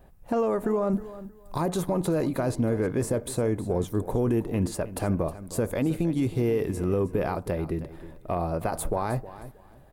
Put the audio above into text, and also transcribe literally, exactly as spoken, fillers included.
Hello everyone, I just want to let you guys know that this episode was recorded in September, so if anything you hear is a little bit outdated, uh, that's why.